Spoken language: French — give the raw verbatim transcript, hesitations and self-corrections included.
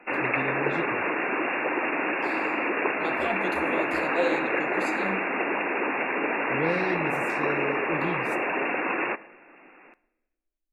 C'est de la musique. Après, on peut trouver un travail à l'époque aussi. Hein. Ouais, mais ce serait horrible.